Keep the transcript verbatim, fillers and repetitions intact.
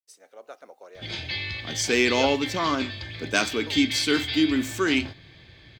I say it all the time, but that's what keeps Surf Guru free.